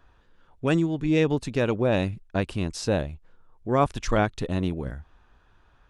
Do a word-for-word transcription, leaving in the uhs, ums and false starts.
When you will be able to get away, I can't say. We're off the track to anywhere.